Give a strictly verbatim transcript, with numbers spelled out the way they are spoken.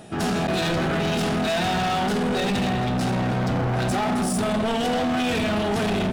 Every now and then I talk to some old railway